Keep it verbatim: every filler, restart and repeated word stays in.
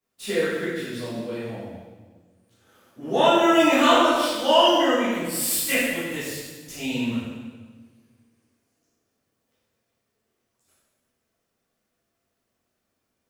Share pictures on the way home. Wondering how much longer we can stick with this team.